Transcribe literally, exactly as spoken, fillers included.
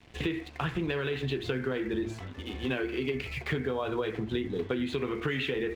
I think their relationship's so great that it's, you know, it, it could go either way completely, but you sort of appreciate it